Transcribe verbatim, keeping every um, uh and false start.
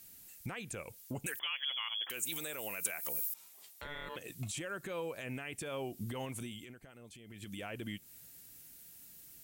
Naito when they're because even they don't want to tackle it. Um, Jericho and Naito going for the Intercontinental Championship, the I W